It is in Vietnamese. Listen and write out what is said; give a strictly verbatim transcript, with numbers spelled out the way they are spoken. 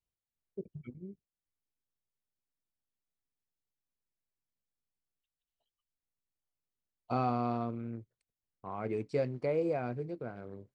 Ừm. Ờm, họ dựa trên cái, a, thứ nhất là